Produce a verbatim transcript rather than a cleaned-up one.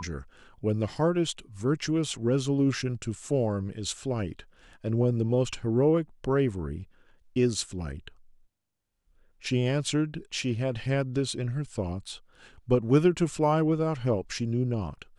when the hardest virtuous resolution to form is flight, and when the most heroic bravery is flight. She answered she had had this in her thoughts, but whither to fly without help she knew not,